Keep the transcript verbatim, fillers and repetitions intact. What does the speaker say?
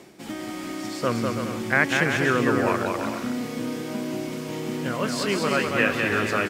Some, some action here in the water. Now let's see what I get here as I